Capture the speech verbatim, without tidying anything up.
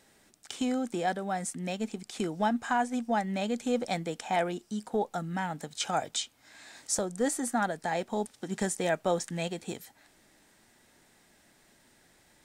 Q, the other one is negative Q. One positive, one negative, and they carry equal amount of charge. So this is not a dipole because they are both negative.